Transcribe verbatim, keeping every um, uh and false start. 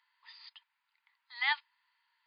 Live